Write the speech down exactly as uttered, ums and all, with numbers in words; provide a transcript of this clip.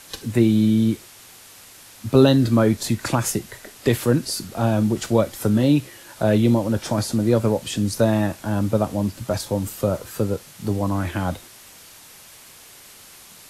the blend mode to classic difference, um, which worked for me. Uh, you might want to try some of the other options there, um, but that one's the best one for, for the, the one I had.